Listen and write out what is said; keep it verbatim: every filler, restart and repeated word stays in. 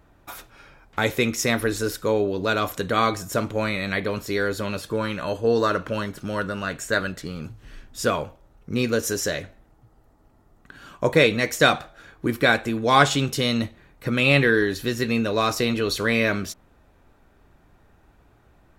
I think San Francisco will let off the dogs at some point, and I don't see Arizona scoring a whole lot of points, more than like seventeen. So, needless to say. Okay, next up, we've got the Washington Commanders visiting the Los Angeles Rams.